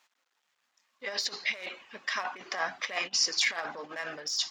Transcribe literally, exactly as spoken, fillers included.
They also paid per capita claims to tribal members.